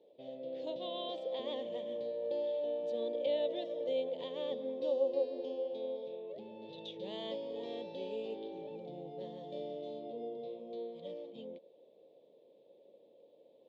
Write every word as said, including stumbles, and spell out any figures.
'Cause I've done everything I know to try and make you mine. And I think